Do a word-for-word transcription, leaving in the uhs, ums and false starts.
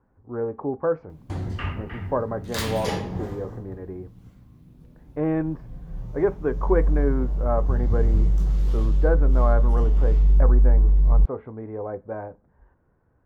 really cool person. And she's part of my Jenna Walton Studio community. And I guess the quick news uh, for anybody who doesn't know, I haven't really put everything on social media like that.